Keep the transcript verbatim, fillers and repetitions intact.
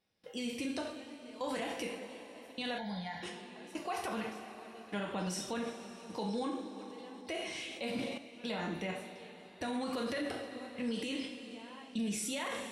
y distintos obras que tiene la comunidad. Se cuesta poner, pero cuando se pone común es relevante. Estamos muy contentos de permitir iniciar